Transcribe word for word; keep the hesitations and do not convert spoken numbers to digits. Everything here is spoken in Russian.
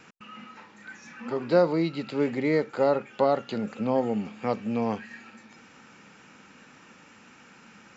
когда выйдет в игре car parking новом одно